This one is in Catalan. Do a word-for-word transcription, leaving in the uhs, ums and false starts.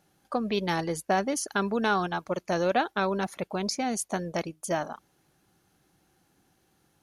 Combinar les dades amb una ona portadora a una freqüència estandarditzada.